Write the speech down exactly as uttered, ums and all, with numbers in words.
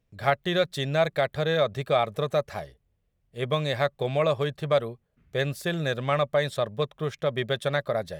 ଘାଟିର ଚିନାର୍ କାଠରେ ଅଧିକ ଆର୍ଦ୍ରତା ଥାଏ, ଏବଂ ଏହା କୋମଳ ହୋଇଥିବାରୁ ପେନ୍‌ସିଲ୍ ନିର୍ମାଣ ପାଇଁ ସର୍ବୋତ୍କୃଷ୍ଟ ବିବେଚନା କରାଯାଏ ।